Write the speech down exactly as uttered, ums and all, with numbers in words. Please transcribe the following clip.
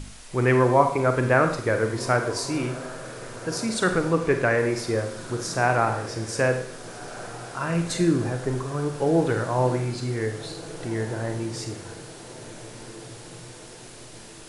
When they were walking up and down together beside the sea, the sea serpent looked at Dionysia with sad eyes and said, "I too have been growing older all these years, dear Dionysia."